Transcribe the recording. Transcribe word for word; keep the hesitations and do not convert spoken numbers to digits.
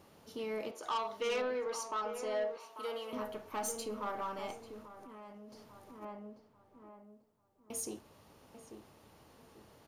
here. It's all very responsive. You don't even have to press too hard on it. And, and, and, I see, I see.